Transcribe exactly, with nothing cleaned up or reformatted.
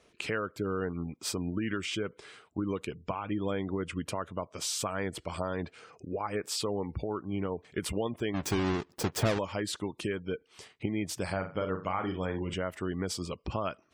character and some leadership. We look at body language. We talk about the science behind why it's so important. You know, it's one thing to, to tell a high school kid that he needs to have better body language after he misses a putt.